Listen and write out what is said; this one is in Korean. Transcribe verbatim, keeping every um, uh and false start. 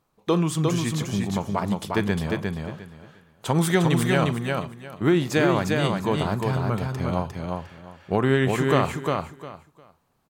어떤 웃음 주실지 궁금하고 많이 기대되네요. 기대되네요. 정수경님은요, 왜 이제야 왔니? 이거 나한테 하는 말 같아요. 월요일 휴가, 휴가.